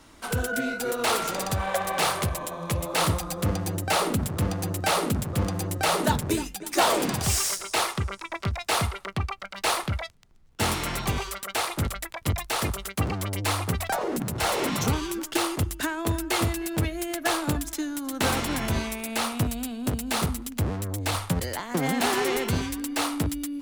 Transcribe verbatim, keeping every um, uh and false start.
The beat goes on. The beat goes. Drums keep pounding rhythms to the brain. La-da-da-da-doo.